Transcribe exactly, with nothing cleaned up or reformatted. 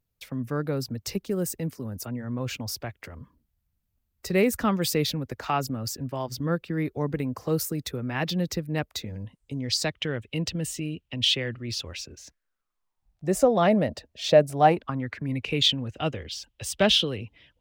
from Virgo's meticulous influence on your emotional spectrum. Today's conversation with the cosmos involves Mercury orbiting closely to imaginative Neptune in your sector of intimacy and shared resources. This alignment sheds light on your communication with others, especially